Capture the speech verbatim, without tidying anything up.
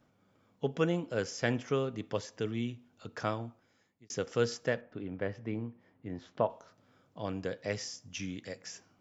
Opening a Central Depository account is a first step to investing in stocks on the S G X